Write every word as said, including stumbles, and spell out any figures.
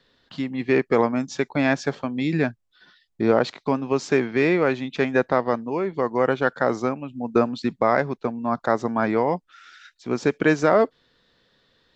que me veio, pelo menos você conhece a família. Eu acho que quando você veio, a gente ainda estava noivo, agora já casamos, mudamos de bairro, estamos numa casa maior. Se você precisar,